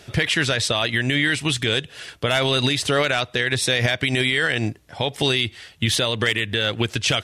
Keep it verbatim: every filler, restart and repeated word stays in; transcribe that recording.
pictures I saw, your New Year's was good, but I will at least throw it out there to say Happy New Year, and hopefully you celebrated uh, with the Chuck